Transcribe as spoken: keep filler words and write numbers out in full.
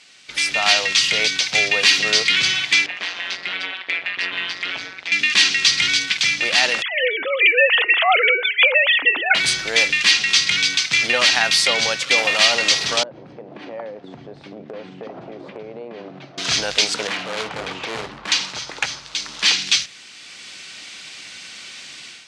style and shape the whole way through. We added grip. You don't have so much going on in the front. It's gonna tear. It's just you go straight to your skating and nothing's gonna break on the shoe.